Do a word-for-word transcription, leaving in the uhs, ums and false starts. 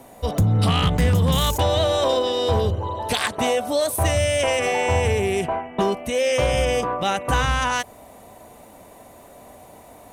Ó meu robô, cadê você? Lutei, batalha.